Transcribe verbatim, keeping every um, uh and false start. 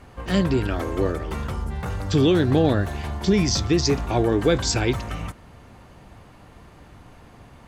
and in our world. To learn more, please visit our website